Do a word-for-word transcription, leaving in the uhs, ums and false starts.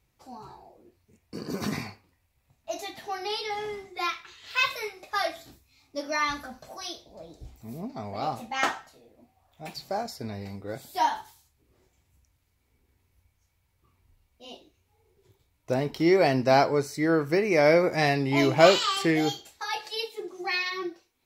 cloud. It's a tornado that hasn't touched the ground completely. Oh, wow. It's about to. That's fascinating, Griff. So, in. Thank you, and that was your video, and you and hope to...